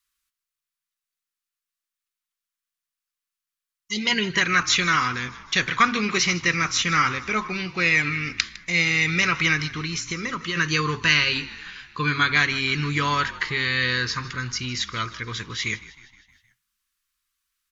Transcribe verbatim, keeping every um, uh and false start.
È meno internazionale, cioè per quanto comunque sia internazionale, però comunque mh, è meno piena di turisti, è meno piena di europei, come magari New York, eh, San Francisco e altre cose così.